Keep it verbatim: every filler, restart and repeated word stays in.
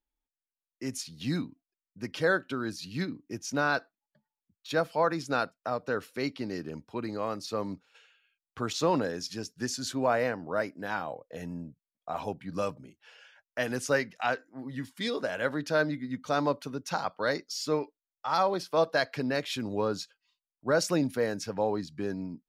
it's you. The character is you. It's not Jeff Hardy's not out there faking it and putting on some persona. It's just, this is who I am right now. And I hope you love me. And it's like, I, you feel that every time you, you climb up to the top, right? So I always felt that connection was, wrestling fans have always been